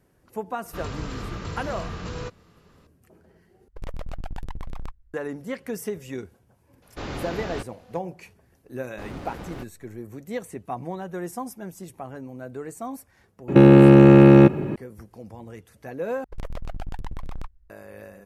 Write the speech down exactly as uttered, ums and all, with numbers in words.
Faut pas se faire d'illusions. Alors, vous allez me dire que c'est vieux. Vous avez raison. Donc, le, une partie de ce que je vais vous dire, c'est pas mon adolescence, même si je parlerai de mon adolescence, pour une raison que vous comprendrez tout à l'heure. Euh,